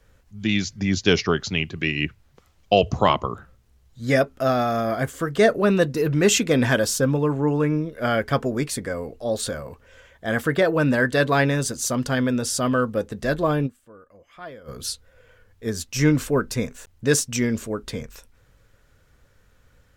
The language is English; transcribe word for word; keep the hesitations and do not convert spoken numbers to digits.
these these districts need to be all proper. Yep. Uh, I forget when the Michigan had a similar ruling uh, a couple weeks ago also. And I forget when their deadline is. It's sometime in the summer, but the deadline for Ohio's is June fourteenth. This June fourteenth.